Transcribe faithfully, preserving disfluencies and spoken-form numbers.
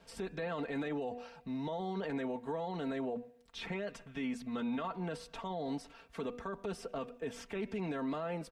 sit down and they will moan and they will groan and they will chant these monotonous tones for the purpose of escaping their minds